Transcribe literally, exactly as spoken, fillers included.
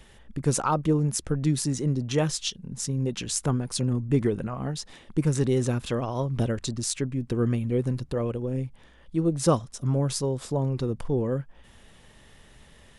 because opulence produces indigestion, seeing that your stomachs are no bigger than ours, because it is, after all, better to distribute the remainder than to throw it away. You exult, a morsel flung to the poor.